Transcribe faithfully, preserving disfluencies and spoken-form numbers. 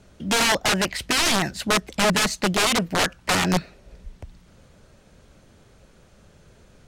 deal of experience with investigative work done.